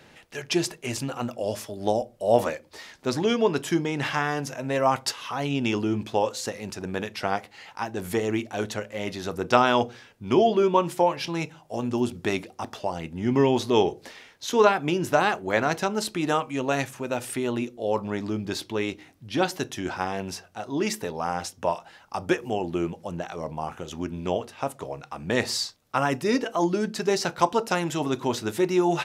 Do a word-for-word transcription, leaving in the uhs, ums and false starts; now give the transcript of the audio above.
there just isn't an awful lot of it. There's loom on the two main hands, and there are tiny loom plots set into the minute track at the very outer edges of the dial. No loom, unfortunately, on those big applied numerals though. So that means that when I turn the speed up, you're left with a fairly ordinary loom display, just the two hands. At least they last, but a bit more loom on the hour markers would not have gone amiss. And I did allude to this a couple of times over the course of the video,